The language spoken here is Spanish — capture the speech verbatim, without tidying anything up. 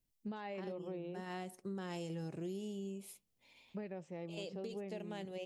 Maelo Javi Ruiz. Vázquez, Maelo Ruiz, Bueno, sí, hay eh, muchos Víctor buenísimos. Manuel